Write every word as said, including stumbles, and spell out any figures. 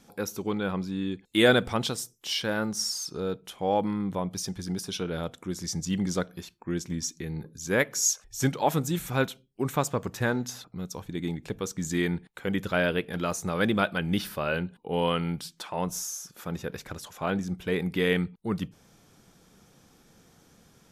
Erste Runde haben sie eher eine Punchers-Chance. Äh, Torben war ein bisschen pessimistischer. Der hat Grizzlies in sieben gesagt, ich Grizzlies in sechs. Sind offensiv halt unfassbar potent. Haben wir jetzt auch wieder gegen die Clippers gesehen. Können die Dreier regnen lassen, aber wenn die halt mal nicht fallen. Und Towns fand ich halt echt katastrophal in diesem Play-in-Game. Und die